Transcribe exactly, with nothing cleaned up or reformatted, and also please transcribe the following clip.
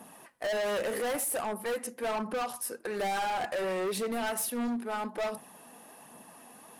euh, reste en fait, peu importe la euh, génération, peu importe